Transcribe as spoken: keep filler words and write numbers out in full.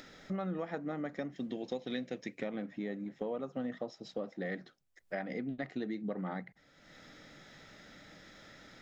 طبعا الواحد مهما كان في الضغوطات اللي انت بتتكلم فيها دي فهو لازم يخصص وقت لعيلته. يعني ابنك اللي بيكبر معاك